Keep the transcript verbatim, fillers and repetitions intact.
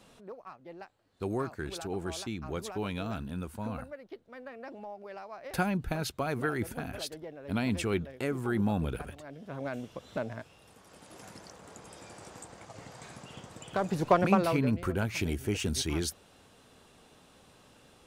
the workers to oversee what's going on in the farm. Time passed by very fast, and I enjoyed every moment of it. Maintaining production efficiency is